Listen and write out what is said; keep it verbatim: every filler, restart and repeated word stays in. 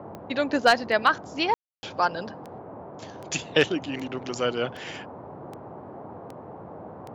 die dunkle Seite der Macht sehr spannend. Die helle gegen die dunkle Seite, ja.